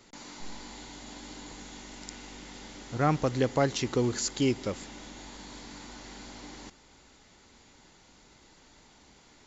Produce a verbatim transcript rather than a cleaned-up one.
рампа для пальчиковых скейтов